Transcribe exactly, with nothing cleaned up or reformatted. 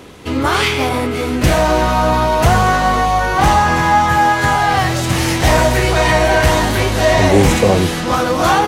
My hand in yours. Everywhere, everything.